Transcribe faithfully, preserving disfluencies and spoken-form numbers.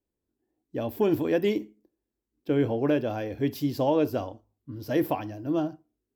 又寬闊一啲。最好咧就係去廁所嘅時候唔使煩人啊嘛。